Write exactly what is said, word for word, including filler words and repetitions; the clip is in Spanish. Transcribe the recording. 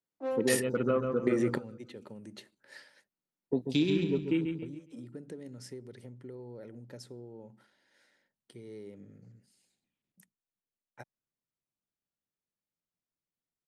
Podría ser doble Sí, sí, como un dicho, como un dicho. Ok, ok. Oye, y cuéntame, no sé, por ejemplo, algún caso que mm,